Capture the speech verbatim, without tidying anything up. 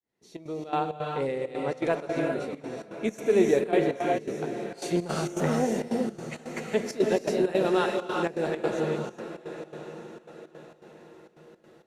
新聞は、えー、間違った新聞でしょうか。いつテレビは改心するでしょうか。しません。改心なんかしないままいなくなります。